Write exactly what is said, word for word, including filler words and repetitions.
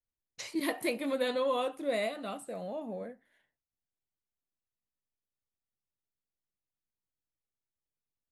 Já tem que mudar no outro, é. Nossa, é um horror.